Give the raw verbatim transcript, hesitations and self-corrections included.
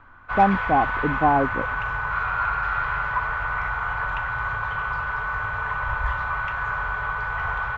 Some shops advise it.